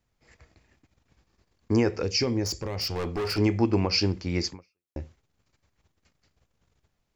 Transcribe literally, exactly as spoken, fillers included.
Нет, о чем я спрашиваю, больше не буду машинки есть машины.